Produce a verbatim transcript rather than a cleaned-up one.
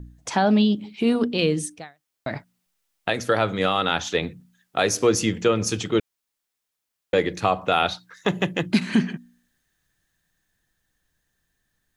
Tell me, who is Gareth Moore? Thanks for having me on, Aisling. I suppose you've done such a good job I could top that.